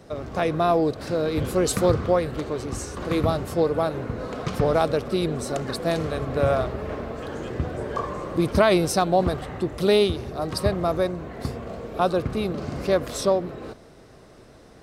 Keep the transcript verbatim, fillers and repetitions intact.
Time out uh, in first four points because it's three one, four one for other teams, understand? And uh, we try in some moment to play, understand? But when other teams have so